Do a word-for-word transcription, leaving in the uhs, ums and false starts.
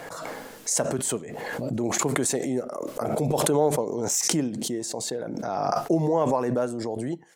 ça peut te sauver. Ouais. Donc je trouve que c'est une, un comportement, enfin un skill qui est essentiel à, à au moins avoir les bases aujourd'hui